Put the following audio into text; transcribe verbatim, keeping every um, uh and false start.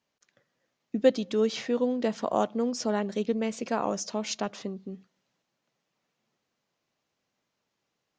Über die Durchführung der Verordnung soll ein regelmäßiger Austausch stattfinden.